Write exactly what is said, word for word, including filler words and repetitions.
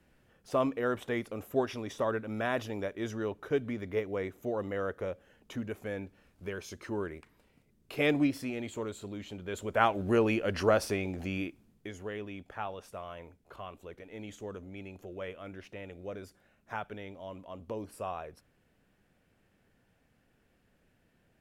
Some Arab states unfortunately started imagining that Israel could be the gateway for America to defend their security. Can we see any sort of solution to this without really addressing the Israeli-Palestine conflict in any sort of meaningful way, understanding what is happening on, on both sides?